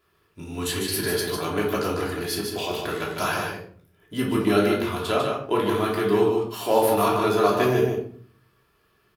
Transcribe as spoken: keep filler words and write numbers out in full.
مجھے اس ریستوراں میں قدم رکھنے سے بہت ڈر لگتا ہے۔ یہ بنیادی ڈھانچہ اور یہاں کے لوگ خوفناک نظر آتے ہیں۔